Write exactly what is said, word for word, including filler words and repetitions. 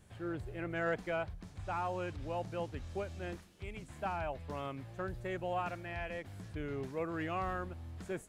Manufacturers in America, solid, well-built equipment, any style from turntable automatics to rotary arm systems.